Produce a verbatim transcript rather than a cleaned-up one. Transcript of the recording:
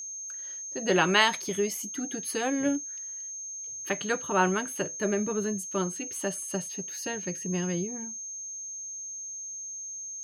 Tu sais, de la mère qui réussit tout toute seule, là. Fait que là, probablement que ça, t'as même pas besoin d'y penser, puis ça, ça se fait tout seul, fait que c'est merveilleux, là.